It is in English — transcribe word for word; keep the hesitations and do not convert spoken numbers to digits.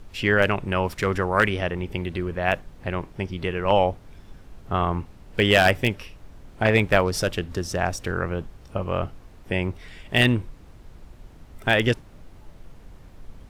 Here, I don't know if Joe Girardi had anything to do with that. I don't think he did at all. Um, but yeah, I think I think that was such a disaster of a of a thing. And I guess